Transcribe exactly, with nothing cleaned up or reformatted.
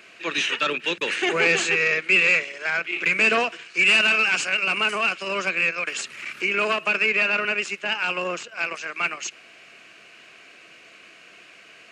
por disfrutar un poco. Pues eh, mire, primero iré a dar la, la mano a todos los acreedores y luego aparte iré a dar una visita a los, a los hermanos.